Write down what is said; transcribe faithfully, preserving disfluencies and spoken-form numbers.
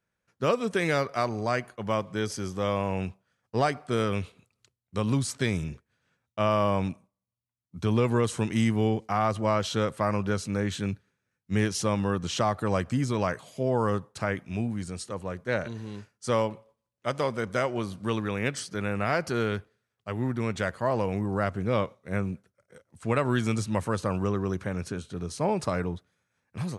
The other thing I, I like about this is um, like the the loose theme. Um, Deliver Us from Evil, Eyes Wide Shut, Final Destination, Midsummer, The Shocker. Like these are like horror type movies and stuff like that. Mm-hmm. So I thought that that was really, really interesting. And I had to, like we were doing Jack Harlow and we were wrapping up. And for whatever reason, this is my first time really, really paying attention to the song titles. And I was